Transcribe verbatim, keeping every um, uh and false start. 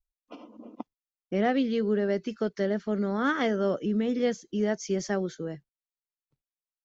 Erabili gure betiko telefonoa edo emailez idatzi ezaguzue.